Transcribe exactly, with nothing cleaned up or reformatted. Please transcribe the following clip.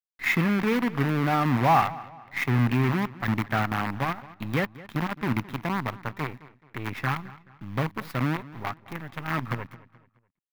शृङ्गेरि गुरूणां वा शृङ्गेरि पण्डितानां वा यत् किमपि लिखितं वर्तते तेषां बहु सम्यक् वाक्यरचना भवति।